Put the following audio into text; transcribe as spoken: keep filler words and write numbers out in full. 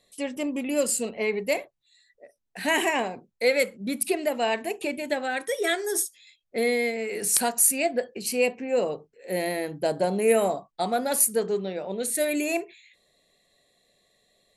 Yetiştirdim biliyorsun evde. Evet, bitkim de vardı, kedi de vardı. Yalnız e, saksıya da, şey yapıyor, e, dadanıyor. Ama nasıl dadanıyor onu söyleyeyim.